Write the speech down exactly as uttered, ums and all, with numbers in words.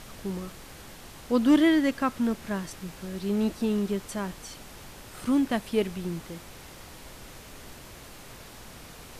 acum. O durere de cap năprasnică, rinichii înghețați, fruntea fierbinte.